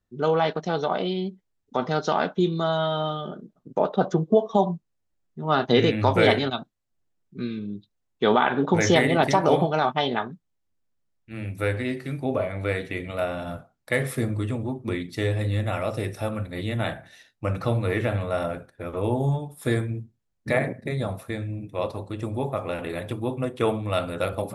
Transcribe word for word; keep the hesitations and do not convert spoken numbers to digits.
Lâu nay có theo dõi, còn theo dõi phim ờ, võ thuật Trung Quốc không? Nhưng mà thế thì Ừ, có vẻ như về là ừm, kiểu bạn cũng không về xem, nghĩa cái ý là chắc kiến là cũng không có của nào hay lắm. ừ, về cái ý kiến của bạn về chuyện là các phim của Trung Quốc bị chê hay như thế nào đó, thì theo mình nghĩ như thế này. Mình không nghĩ rằng là kiểu phim các cái dòng phim võ thuật của Trung Quốc hoặc là điện ảnh Trung Quốc nói chung là người ta không